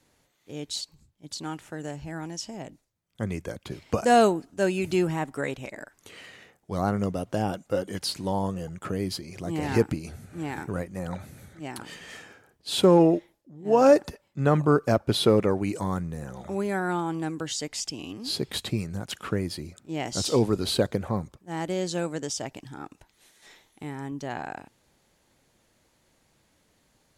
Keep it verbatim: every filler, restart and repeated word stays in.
it's it's not for the hair on his head. I need that too. But though though you do have great hair. Well, I don't know about that, but it's long and crazy, like yeah. a hippie yeah. right now. Yeah. So what number episode are we on now? We are on number sixteen. sixteen. That's crazy. Yes. That's over the second hump. That is over the second hump. And uh,